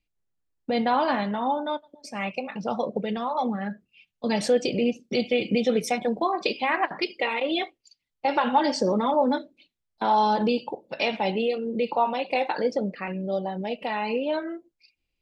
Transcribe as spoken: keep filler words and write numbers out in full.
Bên đó là nó nó, nó xài cái mạng xã hội của bên đó không à. Ôi, ngày xưa chị đi đi đi, đi du lịch sang Trung Quốc, chị khá là thích cái cái văn hóa lịch sử của nó luôn á. Ờ, đi cu- em phải đi đi qua mấy cái vạn lý trường thành, rồi là mấy cái